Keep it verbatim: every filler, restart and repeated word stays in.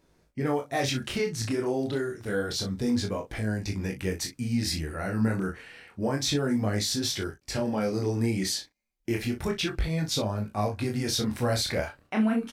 You know, as your kids get older, there are some things about parenting that gets easier. I remember once hearing my sister tell my little niece, if you put your pants on, I'll give you some Fresca. And when